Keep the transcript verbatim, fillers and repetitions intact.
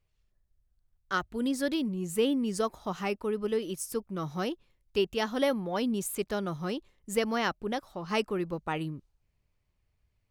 আপুনি যদি নিজেই নিজক সহায় কৰিবলৈ ইচ্ছুক নহয় তেতিয়াহ'লে মই নিশ্চিত নহয় যে মই আপোনাক সহায় কৰিব পাৰিম।